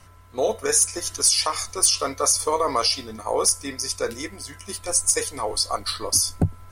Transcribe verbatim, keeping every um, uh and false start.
Nordwestlich des Schachtes stand das Fördermaschinenhaus, dem sich daneben südlich das Zechenhaus anschloss.